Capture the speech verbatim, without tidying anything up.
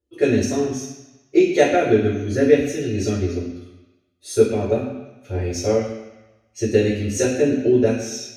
connaissance est capable de vous avertir les uns les autres. Cependant, frères et sœurs, c'est avec une certaine audace